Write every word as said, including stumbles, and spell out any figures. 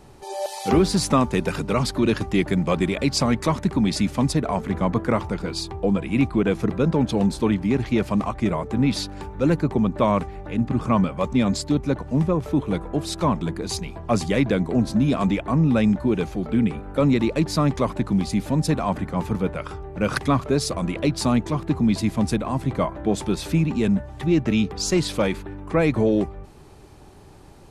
Rosestad het 'n gedragskode geteken wat deur die Uitsaai Klagtekommissie van Suid-Afrika bekragtig is. Onder hierdie kode verbind ons ons tot die weergee van akkurate nuus, billike kommentaar en programme wat nie aanstootlik, onwelvoeglik of skadelik is nie. As jy dink ons nie aan die aanlyn kode voldoen nie, kan jy die Uitsaai Klagtekommissie van Suid-Afrika verwittig. Rig klagtes aan die Uitsaai Klagtekommissie van Suid-Afrika, posbus vier een twee drie ses vyf, Craig Hall,